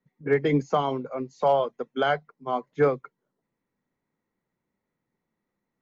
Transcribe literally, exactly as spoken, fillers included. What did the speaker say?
grating sound and saw the black mark jerk.